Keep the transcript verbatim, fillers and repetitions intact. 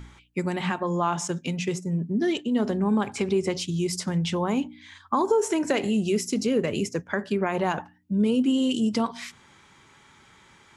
You're going to have a loss of interest in the, you know, the normal activities that you used to enjoy. All those things that you used to do that used to perk you right up. Maybe you don't